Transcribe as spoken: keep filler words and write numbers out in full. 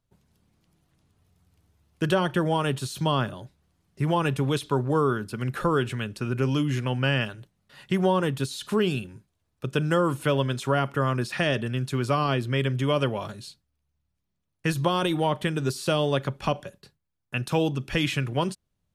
The doctor wanted to smile. He wanted to whisper words of encouragement to the delusional man. He wanted to scream, but the nerve filaments wrapped around his head and into his eyes made him do otherwise. His body walked into the cell like a puppet, and told the patient once